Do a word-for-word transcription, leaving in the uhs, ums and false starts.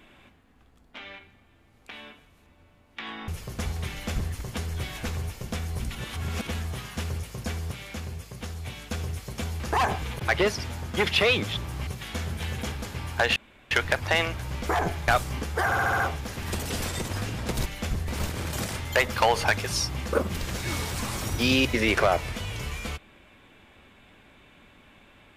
I guess you've changed. I sh sure, Captain. Yep. Eight calls, Hackers. Easy clap.